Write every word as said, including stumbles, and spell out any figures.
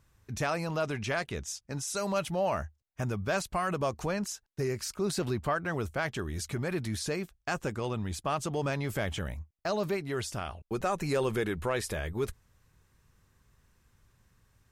Italian leather jackets, and so much more. And the best part about Quince, they exclusively partner with factories committed to safe, ethical, and responsible manufacturing. Elevate your style without the elevated price tag with